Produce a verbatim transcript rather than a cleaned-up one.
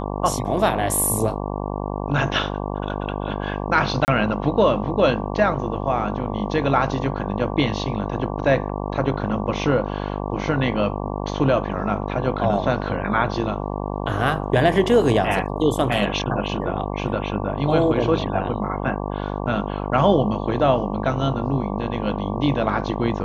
想法来撕。那那是当然的，不过不过这样子的话，就你这个垃圾就可能就变性了，它就不再，它就可能不是不是那个塑料瓶了，它就可能算可燃垃圾了。哦、啊，原来是这个样子，就算可燃垃圾了。是的，是的，是的，是的，因为回收起来会麻烦。哦、嗯，然后我们回到我们刚刚的露营的那个营地的垃圾规则，